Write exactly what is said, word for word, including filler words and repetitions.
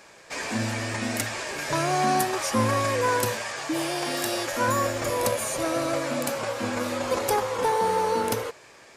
언제나 네 곁에서 느꼈던